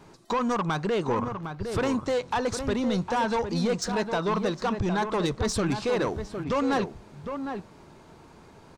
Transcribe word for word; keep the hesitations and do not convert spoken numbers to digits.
Conor McGregor, Conor McGregor, frente al experimentado y ex retador del campeonato de peso ligero, Donald